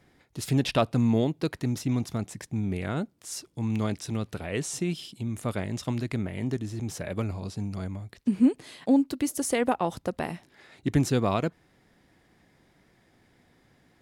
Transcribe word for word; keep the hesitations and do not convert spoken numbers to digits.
Das findet statt am Montag, dem siebenundzwanzigsten März um neunzehn Uhr dreißig im Vereinsraum der Gemeinde, das ist im Seiberlhaus in Neumarkt. Mhm. Und du bist da selber auch dabei? Ich bin selber auch dabei.